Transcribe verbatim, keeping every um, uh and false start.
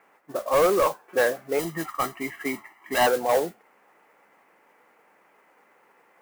The Earl of Clare named his country seat Claremont.